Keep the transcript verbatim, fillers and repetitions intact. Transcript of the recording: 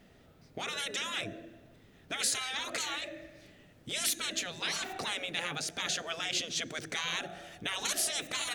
What are they doing? They're saying, okay, you spent your life claiming to have a special relationship with God. Now let's see if God